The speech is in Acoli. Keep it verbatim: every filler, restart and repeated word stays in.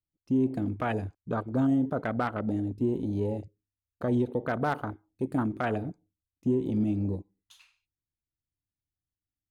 tye Kampala dok gangi pa kabaka bene tye iye. Kayiko kabaka ki Kampala tye i Mengo.